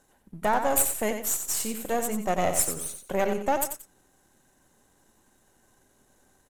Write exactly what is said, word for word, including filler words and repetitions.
Dades, fets, xifres, interessos, realitats